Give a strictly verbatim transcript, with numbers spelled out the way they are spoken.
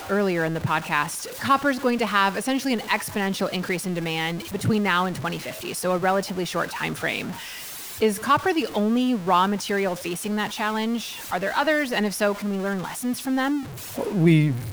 earlier in the podcast, copper is going to have essentially an exponential increase in demand between now and twenty fifty, so a relatively short time frame. Is copper the only raw material facing that challenge? Are there others? And if so, can we learn lessons from them? We